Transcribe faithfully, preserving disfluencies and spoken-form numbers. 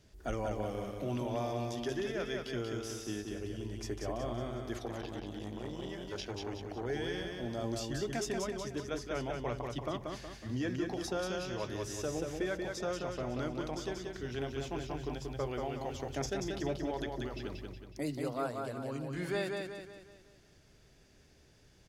Alors, Alors euh, on aura Andy Cadet avec euh, ses terrines, et cetera. Hein, des fromages de l'Illinois, de la chèvrerie de Corée. On a aussi le Quincénois qui se déplace carrément pour la partie pain. Miel de corsage, il y aura des savons faits à corsage. Enfin, on a un potentiel que j'ai l'impression que les gens ne connaissent pas vraiment encore sur Quincène, mais qui vont pouvoir découvrir. Et il y aura également une buvette.